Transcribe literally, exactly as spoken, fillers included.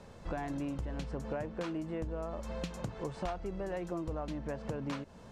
Kindly channel subscribe कर लीजिएगा और साथ ही बेल आइकन को लाजमी प्रेस कर दीजिए।